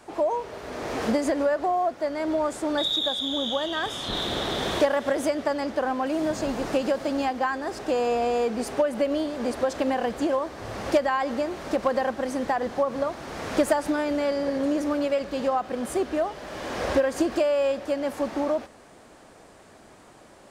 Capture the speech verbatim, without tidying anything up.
Desde luego tenemos unas chicas muy buenas que representan el Torremolinos y que yo tenía ganas que después de mí, después que me retiro, queda alguien que pueda representar el pueblo, quizás no en el mismo nivel que yo a principio, pero sí que tiene futuro.